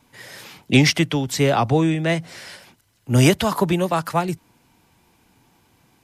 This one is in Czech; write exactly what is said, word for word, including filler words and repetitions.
inštitúcie a bojujme. No je to akoby nová kvalita.